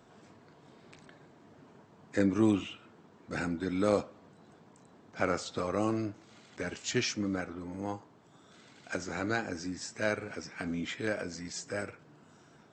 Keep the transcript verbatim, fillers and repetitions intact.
امروز به حمدالله پرستاران در چشم مردم ما از همه عزیزتر، از همیشه عزیزتر